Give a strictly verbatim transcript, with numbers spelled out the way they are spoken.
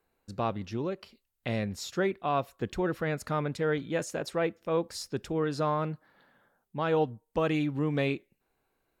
Bobby Julich. And straight off the Tour de France commentary, yes, that's right, folks, the tour is on. My old buddy, roommate,